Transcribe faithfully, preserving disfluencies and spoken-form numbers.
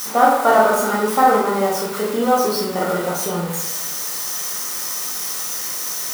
para personalizar de manera subjetiva sus interpretaciones.